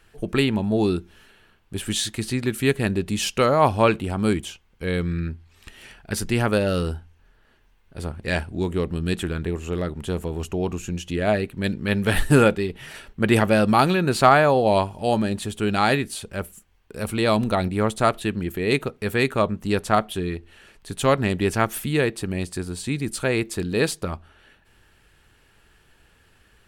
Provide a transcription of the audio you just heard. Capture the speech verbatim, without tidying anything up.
problemer mod, hvis vi skal sige lidt firkantet, de større hold, de har mødt. Øhm, altså det har været, altså ja, uafgjort mod Midtjylland, det kan du selv argumentere for, hvor store du synes, de er, ikke? Men, men hvad hedder det? Men det har været manglende sejre over, over Manchester United af, af flere omgange. De har også tabt til dem i F A-cuppen, de har tabt til, til Tottenham, de har tabt fire et til Manchester City, tre et til Leicester.